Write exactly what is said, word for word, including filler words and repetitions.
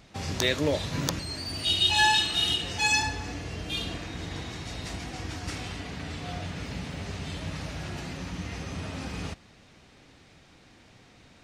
देख लो